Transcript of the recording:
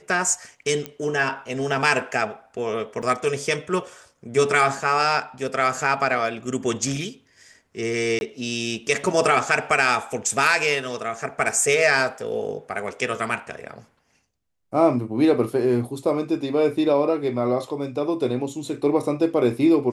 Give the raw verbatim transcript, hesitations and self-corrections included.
estás en una, en una marca. Por, por darte un ejemplo, yo trabajaba, yo trabajaba para el grupo Geely, eh, y que es como trabajar para Volkswagen o trabajar para SEAT o para cualquier otra marca, digamos. Ah, pues mira, perfe- eh, justamente te iba a decir ahora que me lo has comentado, tenemos un sector bastante parecido.